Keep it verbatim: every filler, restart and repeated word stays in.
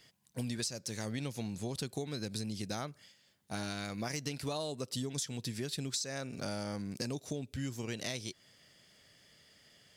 om die wedstrijd te gaan winnen of om voor te komen. Dat hebben ze niet gedaan. Uh, maar ik denk wel dat die jongens gemotiveerd genoeg zijn. Uh, en ook gewoon puur voor hun eigen...